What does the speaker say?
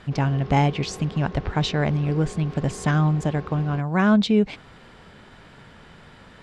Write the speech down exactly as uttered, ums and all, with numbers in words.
Down in a bed, you're just thinking about the pressure, and then you're listening for the sounds that are going on around you.